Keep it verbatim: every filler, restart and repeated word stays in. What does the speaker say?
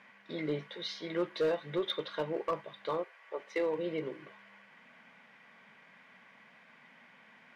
Il est aussi l'auteur d'autres travaux importants en théorie des nombres.